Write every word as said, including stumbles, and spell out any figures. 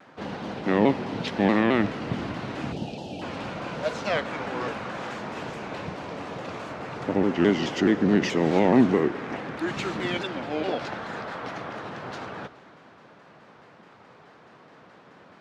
No, what's going on? That's not gonna work. Apologize, it's taking me so long, but... Reach your hand in the hole.